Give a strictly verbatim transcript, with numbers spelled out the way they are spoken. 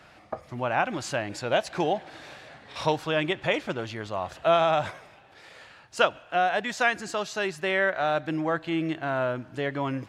from what Adam was saying, so that's cool. Hopefully I can get paid for those years off. Uh, so uh, I do science and social studies there. Uh, I've been working uh, there going